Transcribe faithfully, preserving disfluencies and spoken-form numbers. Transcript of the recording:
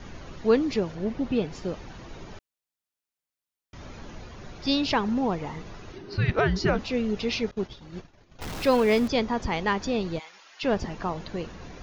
闻者无不变色。今上默然，本作治愈之事不提。众人见他采纳谏言，这才告退。